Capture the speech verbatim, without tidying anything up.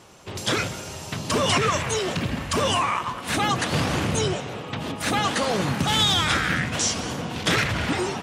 Falcon! Falcon!